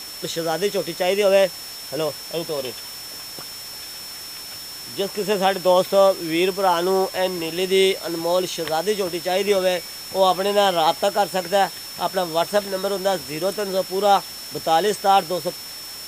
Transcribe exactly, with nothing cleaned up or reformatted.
शहजादी झोटी चाहिए होवे हेलो अभी तो जिस किसी साढ़े दोस्त वीर भरा नूं नीली दी अनमोल शहजादी झोटी चाहिए होवे वो अपने नाल राबता कर सकता है। अपना व्हाट्सएप नंबर होंदा जीरो तीन सौ पूरा बतालीस सताहठ दो सौ